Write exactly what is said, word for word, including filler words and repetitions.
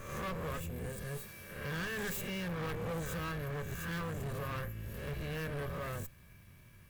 publishing it. And I understand what goes on and what the challenges are at the end of uh,